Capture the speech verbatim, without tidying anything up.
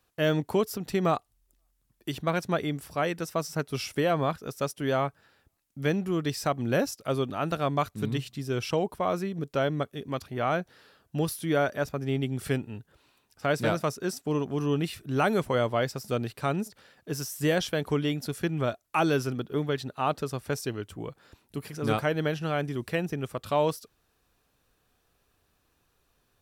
Ähm, kurz zum Thema, ich mache jetzt mal eben frei, das, was es halt so schwer macht, ist, dass du ja, wenn du dich subben lässt, also ein anderer macht für mhm. dich diese Show quasi mit deinem Material, musst du ja erstmal denjenigen finden. Das heißt, wenn ja. das was ist, wo du, wo du nicht lange vorher weißt, dass du da nicht kannst, ist es sehr schwer, einen Kollegen zu finden, weil alle sind mit irgendwelchen Artists auf Festivaltour. Du kriegst also ja. keine Menschen rein, die du kennst, denen du vertraust.